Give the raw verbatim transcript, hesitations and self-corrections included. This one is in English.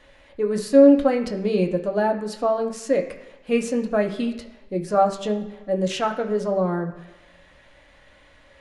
It was soon plain to me that the lad was falling sick, hastened by heat, exhaustion, and the shock of his alarm.